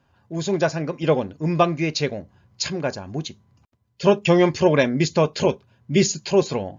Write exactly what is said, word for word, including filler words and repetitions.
우승자 상금 일억 원, 음반기회 제공, 참가자 모집. 트롯 경연 프로그램 미스터 트롯, 미스 트롯으로